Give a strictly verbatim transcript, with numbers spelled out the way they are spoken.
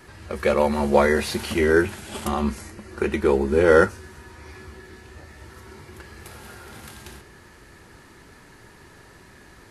I've got all my wires secured. Um, good to go there.